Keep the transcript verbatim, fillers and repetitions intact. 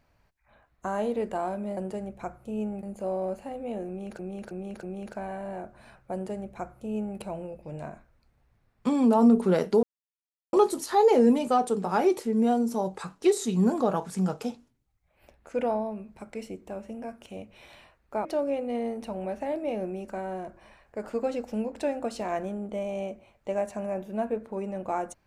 아이를 낳으면 완전히 바뀌면서 삶의 의미, 의미, 의미, 의미가 완전히 바뀐 경우구나. 응, 나는 그래. 너는 좀 삶의 의미가 좀 나이 들면서 바뀔 수 있는 거라고 생각해? 그럼 바뀔 수 있다고 생각해. 그러니까 한쪽에는 정말 삶의 의미가 그러니까 그것이 궁극적인 것이 아닌데 내가 장난 눈앞에 보이는 거 아직